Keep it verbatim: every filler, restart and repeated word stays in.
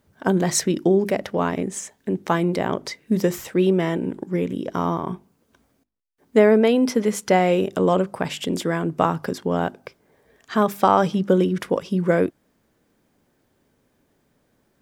unless we all get wise and find out who the three men really are. There remain to this day a lot of questions around Barker's work, how far he believed what he wrote,